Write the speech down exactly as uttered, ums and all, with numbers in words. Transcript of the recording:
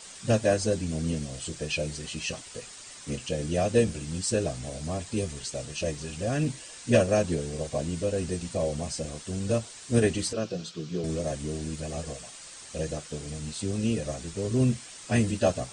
Datează din o mie nouă sute șaizeci și șapte. Mircea Eliade împlinise la nouă martie vârsta de șaizeci de ani, iar Radio Europa Liberă îi dedica o masă rotundă înregistrată în studioul radioului de la Roma. Redactorul emisiunii, Radu Dolun, a invitat